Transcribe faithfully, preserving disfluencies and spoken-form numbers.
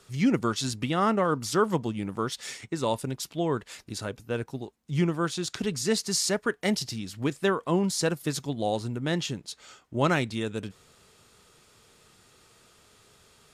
universes beyond our observable universe is often explored. These hypothetical universes could exist as separate entities with their own set of physical laws and dimensions. One idea that